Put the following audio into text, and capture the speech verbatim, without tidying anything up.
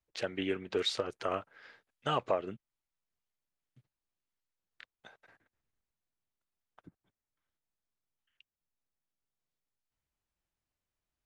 Sen bir yirmi dört saat daha ne yapardın?